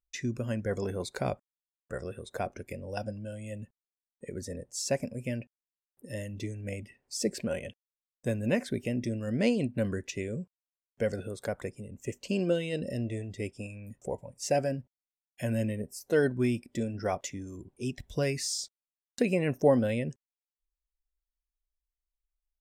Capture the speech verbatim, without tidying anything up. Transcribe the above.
two behind Beverly Hills Cop. Beverly Hills Cop took in eleven million dollars. It was in its second weekend, and Dune made six million dollars. Then the next weekend, Dune remained number two, Beverly Hills Cop taking in fifteen million dollars and Dune taking four point seven. And then in its third week, Dune dropped to eighth place, taking in four million dollars.